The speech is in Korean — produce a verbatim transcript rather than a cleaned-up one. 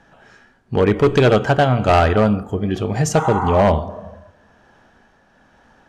뭐 리포트가 더 타당한가 이런 고민을 조금 했었거든요.